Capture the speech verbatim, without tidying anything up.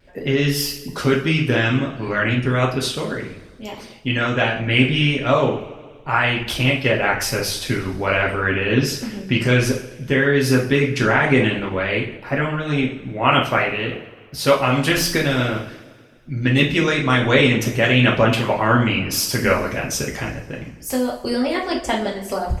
is could be them learning throughout the story. Yeah. You know, that maybe, oh, I can't get access to whatever it is mm-hmm. because there is a big dragon in the way. I don't really want to fight it. So I'm just going to manipulate my way into getting a bunch of armies to go against it, kind of thing. So we only have like ten minutes left.